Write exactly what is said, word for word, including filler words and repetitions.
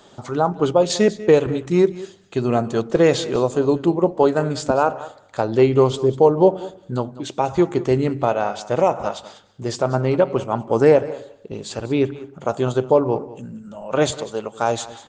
Freeland pois vaise permitir que durante o tres e o doce de outubro poidan instalar caldeiros de polvo no espacio que teñen para as terrazas. Desta maneira, pois van poder eh, servir racións de polvo no resto de locais